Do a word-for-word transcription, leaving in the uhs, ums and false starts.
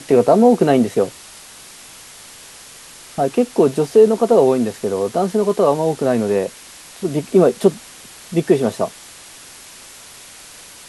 ていう方あんま多くないんですよ。はい、結構女性の方が多いんですけど、男性の方はあんま多くないので、ちょっとび今ちょっとびっくりしました。